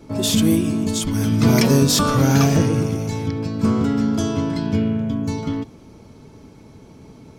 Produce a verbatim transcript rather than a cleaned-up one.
The streets where mothers cry.